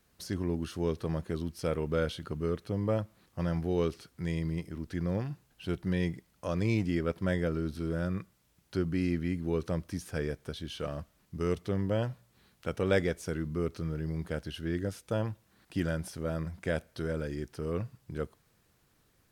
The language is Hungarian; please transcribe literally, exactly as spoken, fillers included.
pszichológus voltam, aki az utcáról beesik a börtönbe, hanem volt némi rutinom, sőt még a négy évet megelőzően több évig voltam tiszthelyettes is a börtönbe, tehát a legegyszerűbb börtönőri munkát is végeztem, kilencvenkettő elejétől, ugye